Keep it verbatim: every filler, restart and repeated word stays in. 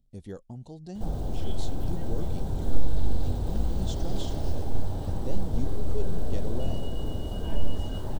If your Uncle Dan should see you working here, he might mistrust you, and then you couldn't get away.